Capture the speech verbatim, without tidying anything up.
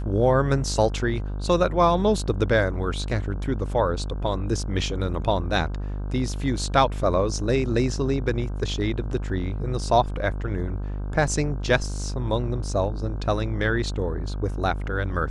kept warm and sultry, so that while most of the band were scattered through the forest upon this mission and upon that, these few stout fellows lay lazily beneath the shade of the tree in the soft afternoon, passing jests among themselves and telling merry stories with laughter and mirth.